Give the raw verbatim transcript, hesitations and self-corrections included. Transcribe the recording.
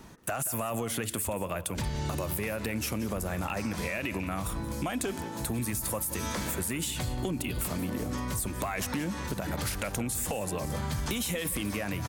Das war wohl schlechte Vorbereitung. Aber wer denkt schon über seine eigene Beerdigung nach? Mein Tipp, tun Sie es trotzdem. Für sich und Ihre Familie. Zum Beispiel mit einer Bestattungsvorsorge. Ich helfe Ihnen gerne